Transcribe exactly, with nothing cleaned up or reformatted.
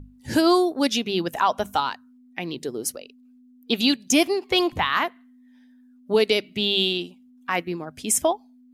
Who would you be without the thought, I need to lose weight? If you didn't think that, would it be, I'd be more peaceful?